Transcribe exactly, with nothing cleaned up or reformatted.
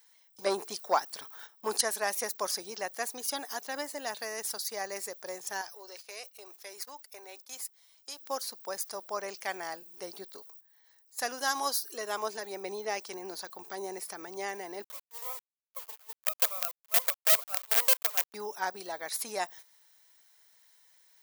veinticuatro. Muchas gracias por seguir la transmisión a través de las redes sociales de Prensa U D G en Facebook, en X y por supuesto por el canal de YouTube. Saludamos, le damos la bienvenida a quienes nos acompañan esta mañana en el Ávila García,